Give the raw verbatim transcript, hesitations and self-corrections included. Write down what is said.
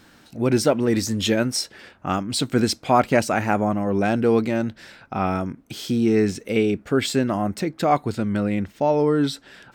What is up, ladies and gents? Um, so for this podcast, I have on Orlando again. Um, he is a person on TikTok with a million followers.